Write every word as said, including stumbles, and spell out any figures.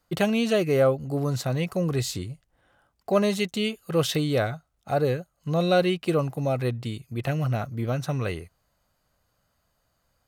बिथांनि जायगायाव गुबुन सानै कंग्रेसी, क'निजेती रोसैया आरो नल्लारी किरण कुमार रेड्डी बिथांमोनहा बिबान सामलायो।